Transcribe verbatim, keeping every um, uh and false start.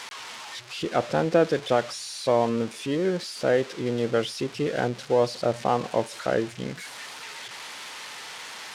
He attended Jacksonville State University and was a fan of hiking.